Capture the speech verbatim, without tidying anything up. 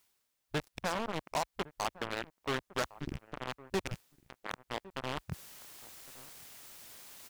This town was often popular for its restaurants.